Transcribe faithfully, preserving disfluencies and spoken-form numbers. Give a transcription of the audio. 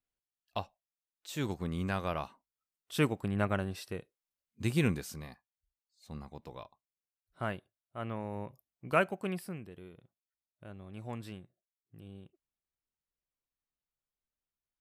あ、中国にいながら。中国にいながらにして。できるんですね。そんなことが。はい。あの、外国に住んでる、あの、日本人に、